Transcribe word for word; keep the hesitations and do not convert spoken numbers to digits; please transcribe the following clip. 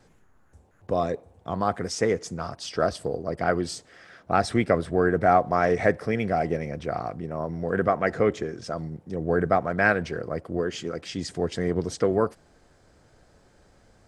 but I'm not going to say it's not stressful. Like I was last week, I was worried about my head cleaning guy getting a job. You know, I'm worried about my coaches. I'm, you know, worried about my manager. Like where she, like she's fortunately able to still work